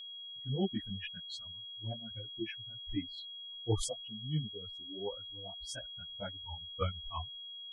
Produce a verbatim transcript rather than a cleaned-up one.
It can all be finished next summer, when I hope we shall have peace, or such a universal war as will upset that vagabond Bonaparte.